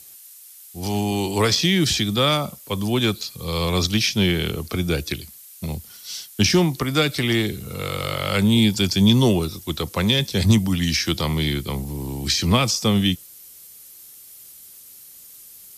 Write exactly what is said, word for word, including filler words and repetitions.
В Россию всегда подводят различные предатели. Причем предатели, они, это не новое какое-то понятие, они были еще там и там, в восемнадцатом веке.